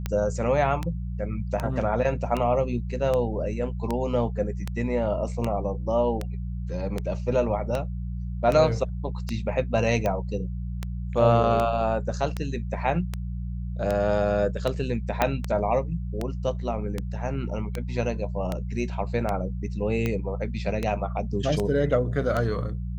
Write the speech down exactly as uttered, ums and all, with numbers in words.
ثانويه عامه. كان امتحان كان مم. عليا امتحان عربي وكده، وايام كورونا، وكانت الدنيا اصلا على الله ومتقفله لوحدها. فانا ايوه بصراحه ما كنتش بحب اراجع وكده. ايوه ايوه. فدخلت الامتحان. آه، دخلت الامتحان بتاع العربي وقلت اطلع من الامتحان انا ما بحبش اراجع، فجريت حرفيا على البيت اللي هو ايه، ما بحبش اراجع مع حد مش عايز والشغل. تراجع وكده، ايوه ايوه.